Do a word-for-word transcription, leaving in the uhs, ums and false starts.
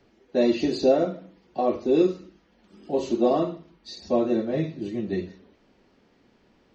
değişirse artık o sudan istifade etmek düzgün değil.